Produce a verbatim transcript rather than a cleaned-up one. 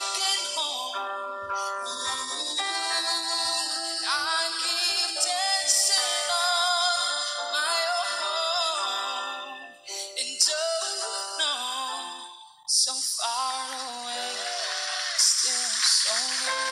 So far away, still so near.